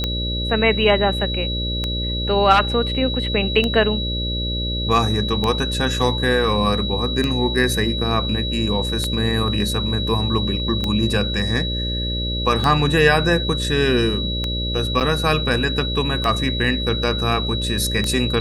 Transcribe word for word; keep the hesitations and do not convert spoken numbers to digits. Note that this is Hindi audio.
समय दिया जा सके। तो आज सोच रही हूँ कुछ पेंटिंग करूँ। वाह, ये तो बहुत अच्छा शौक है। और बहुत दिन हो गए, सही कहा आपने कि ऑफिस में और ये सब में तो हम लोग बिल्कुल भूल ही जाते हैं। पर हाँ, मुझे याद है कुछ दस बारह साल पहले तक तो मैं काफी पेंट करता था, कुछ स्केचिंग